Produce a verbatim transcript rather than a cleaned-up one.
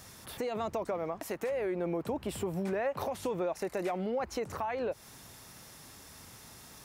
C'était il y a vingt ans quand même, hein. C'était une moto qui se voulait crossover, c'est-à-dire moitié trail.